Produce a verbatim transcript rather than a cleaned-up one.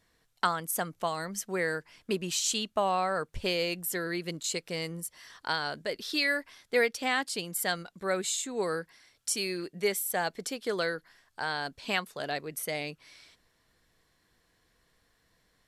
on some farms where maybe sheep are or pigs or even chickens. Uh, but here they're attaching some brochure to this uh, particular uh, pamphlet, I would say.